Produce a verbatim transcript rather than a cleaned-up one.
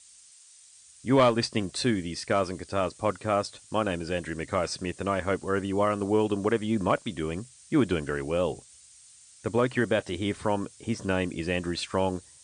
You are listening to the Scars and Guitars podcast. My name is Andrew Mackay-Smith, and I hope wherever you are in the world and whatever you might be doing, you are doing very well. The bloke you're about to hear from, his name is Andrew Strong,